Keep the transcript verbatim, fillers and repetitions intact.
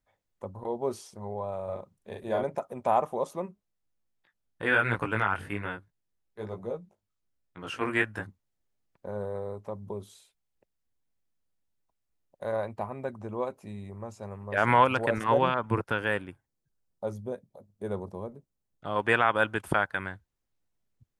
طب هو بص هو يعني انت انت عارفه اصلا؟ ايوه يا ابني، كلنا عارفينه يا ابني. ايه ده بجد؟ مشهور جدا. آه طب بص، آه انت عندك دلوقتي مثلا يا عم مثلا اقول لك هو ان اسباني؟ هو برتغالي. اسباني؟ ايه ده برتغالي؟ او بيلعب قلب دفاع كمان.